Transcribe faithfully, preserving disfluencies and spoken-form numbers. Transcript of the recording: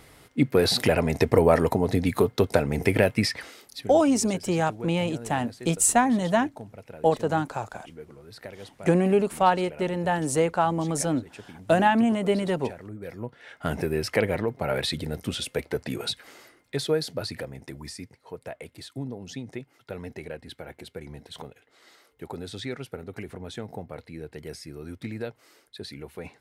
Y puedes claramente probarlo, como te indico, totalmente gratis. O hizmeti yapmaya iten içsel neden ortadan kalkar. Gönüllülük faaliyetlerinden zevk almamızın önemli nedeni de bu. Antes de descargarlo para ver si llena tus expectativas. Eso es básicamente Wizit J X uno, un Cinte totalmente gratis para que experimentes con él. Yo con eso cierro, esperando que la información compartida te haya sido de utilidad. Si así lo fue,